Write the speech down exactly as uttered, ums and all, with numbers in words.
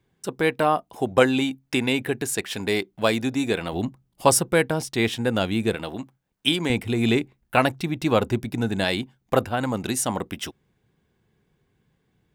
ഹൊസപേട്ട ഹുബ്ബള്ളി തിനൈഘട്ട് സെക്ഷന്റെ വൈദ്യുതീകരണവും ഹൊസപേട്ട സ്റ്റേഷന്റെ നവീകരണവും ഈ മേഖലയിലെ കണക്റ്റിവിറ്റി വർധിപ്പിക്കുന്നതിനായി പ്രധാനമന്ത്രി സമർപ്പിച്ചു.